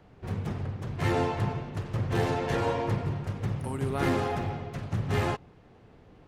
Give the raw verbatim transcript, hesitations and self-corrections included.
Oriolango.